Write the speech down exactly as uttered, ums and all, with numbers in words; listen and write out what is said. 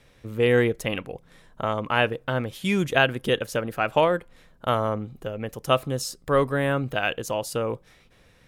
very obtainable. Um, I have, I'm a huge advocate of seventy-five hard, um, the mental toughness program that is also